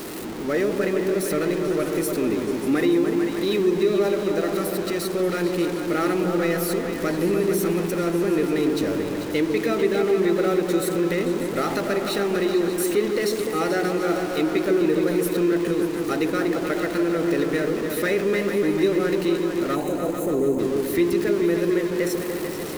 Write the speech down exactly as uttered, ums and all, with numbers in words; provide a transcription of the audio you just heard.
వయోపరిమితిలో సడలింపు వర్తిస్తుంది మరియు ఈ ఉద్యోగాలకు దరఖాస్తు చేసుకోవడానికి ప్రారంభ వయస్సు పద్దెనిమిది సంవత్సరాలుగా నిర్ణయించారు. ఎంపిక విధానం వివరాలు చూసుకుంటే రాత పరీక్ష మరియు స్కిల్ టెస్ట్ ఆధారంగా ఎంపికలు నిర్వహిస్తున్నట్లు అధికారిక ప్రకటనలో తెలిపారు. ఫైర్మెన్ ఉద్యోగానికి రాత పరీక్ష లేదు. Physical measurement test